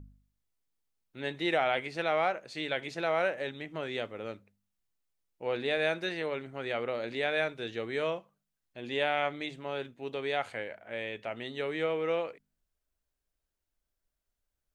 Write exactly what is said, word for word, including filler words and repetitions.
Mentira, la quise lavar. Sí, la quise lavar el mismo día, perdón. O el día de antes llegó el mismo día, bro. El día de antes llovió. El día mismo del puto viaje eh, también llovió, bro.